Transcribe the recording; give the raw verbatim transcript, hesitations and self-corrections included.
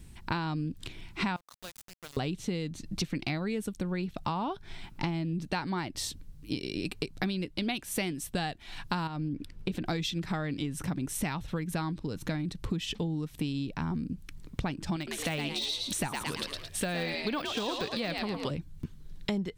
um, how closely related different areas of the reef are, and that might... It, it, I mean, it, it makes sense that um, if an ocean current is coming south, for example, it's going to push all of the um, planktonic stage southward. So we're not sure, but yeah, probably. And